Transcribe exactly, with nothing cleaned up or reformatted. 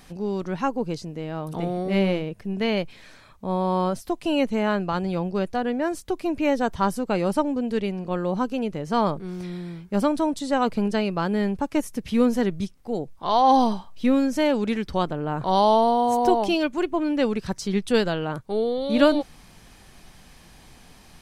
연구를 하고 계신데요. 네, 네. 근데 어, 스토킹에 대한 많은 연구에 따르면 스토킹 피해자 다수가 여성분들인 걸로 확인이 돼서 음. 여성 청취자가 굉장히 많은 팟캐스트 비욘세를 믿고 어. 비욘세 우리를 도와달라. 어. 스토킹을 뿌리 뽑는데 우리 같이 일조해달라. 오. 이런